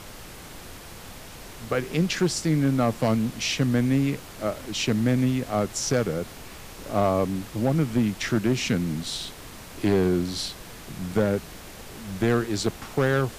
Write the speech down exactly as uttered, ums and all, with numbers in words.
But interesting enough, on Shemini, uh, Shemini Atzeret, um, one of the traditions is that there is a prayer